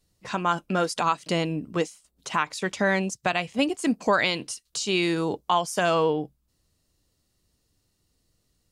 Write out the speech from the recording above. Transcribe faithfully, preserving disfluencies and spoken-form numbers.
come up most often with tax returns, but I think it's important to also